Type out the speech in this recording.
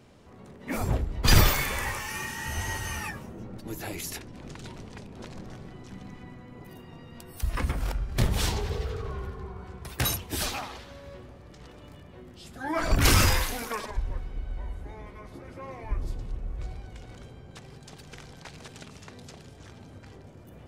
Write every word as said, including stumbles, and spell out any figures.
With haste.